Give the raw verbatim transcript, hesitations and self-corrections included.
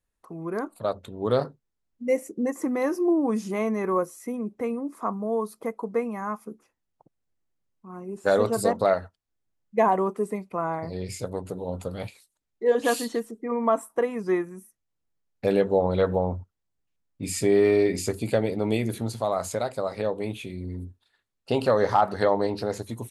Tura. fratura. Nesse, nesse mesmo gênero, assim, tem um famoso que é com o Ben Affleck. Ah, esse você Garota já deve. exemplar. Garota Exemplar. Esse é muito bom também. Eu já assisti esse filme umas três vezes. Ele é bom, ele é bom. E você você fica me- no meio do filme, você fala, ah, será que ela realmente. Quem que é o errado realmente, né? Você fica